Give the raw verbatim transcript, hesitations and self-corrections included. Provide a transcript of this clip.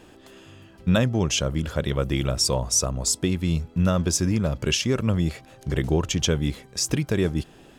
Najboljša Vilharjeva dela so Samospevi na besedila Prešernovih, Gregorčičevih, Stritarjevih